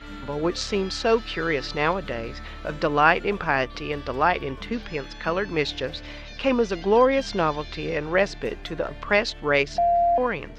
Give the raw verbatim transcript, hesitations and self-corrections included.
which seems so curious nowadays, of delight in piety and delight in twopence-colored mischiefs, came as a glorious novelty and respite to the oppressed race of Victorians.